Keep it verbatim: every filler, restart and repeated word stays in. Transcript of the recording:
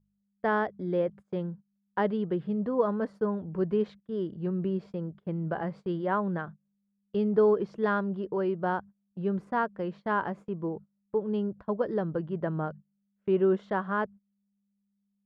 ꯂꯦꯠꯁꯤꯡ, ꯑꯔꯤꯕ ꯍꯤꯟꯗꯨ ꯑꯃꯁꯨꯡ ꯕꯨꯙꯤꯁꯠꯀꯤ ꯌꯨꯝꯕꯤꯁꯤꯡ ꯈꯤꯟꯕ ꯑꯁꯤ ꯌꯥꯎꯅ ꯏꯟꯗꯣ ꯏꯁꯂꯥꯝꯒꯤ ꯑꯣꯏꯕ ꯌꯨꯝꯁꯥ ꯀꯩꯁꯥ ꯑꯁꯤꯕꯨ ꯄꯨꯛꯅꯤꯡ ꯊꯧꯒꯠꯂꯝꯕꯒꯤꯗꯃꯛ ꯐꯤꯔꯨꯖ ꯁꯥꯍ